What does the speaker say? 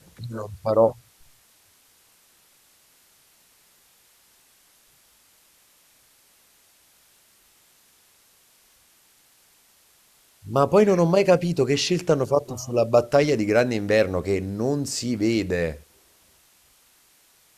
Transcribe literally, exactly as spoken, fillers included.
Non farò. Ma poi non ho mai capito che scelta hanno fatto sulla battaglia di Grande Inverno che non si vede.